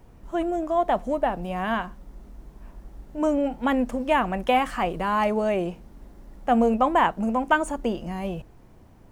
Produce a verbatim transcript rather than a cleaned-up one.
เฮ้ยมึงก็แต่พูดแบบเนี้ยมึงมันทุกอย่างมันแก้ไขได้เว้ยแต่มึงต้องแบบมึงต้องตั้งสติไง